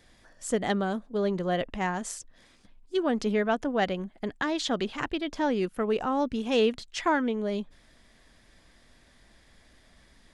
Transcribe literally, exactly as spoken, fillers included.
said Emma, willing to let it pass. "You want to hear about the wedding, and I shall be happy to tell you, for we all behaved charmingly."